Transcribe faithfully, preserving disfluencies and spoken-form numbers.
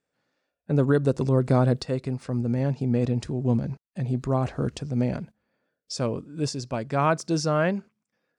And the rib that the Lord God had taken from the man, he made into a woman, and he brought her to the man. So this is by God's design.